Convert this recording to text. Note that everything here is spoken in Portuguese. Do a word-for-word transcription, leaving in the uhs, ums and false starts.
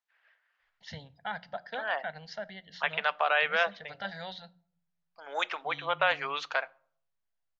Sim. Ah, que bacana, É. cara. Não sabia disso, Aqui não. na Paraíba é Interessante, é assim. vantajoso. Muito, muito E vantajoso, cara.